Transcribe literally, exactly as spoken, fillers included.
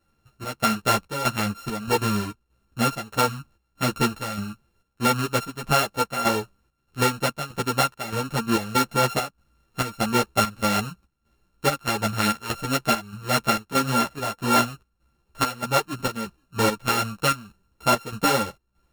และการตอบโต้หาเสียงบ่ดีในสังคมให้เข้มแข็งและมีประสิทธิภาพกว่าเก่าเร่งจะต้องปฏิบัติการลงทะเบียนด้วยโทรศัพท์ให้สำเร็จตามแผนแก้ไขปัญหาอาชญากรรมและการโกงหลอกลวงผ่านระบบอินเทอร์เน็ตโดยทางต้น call center